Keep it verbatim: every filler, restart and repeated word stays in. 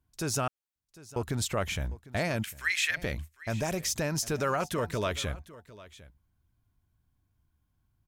design, construction, and free shipping. And that extends to their outdoor collection.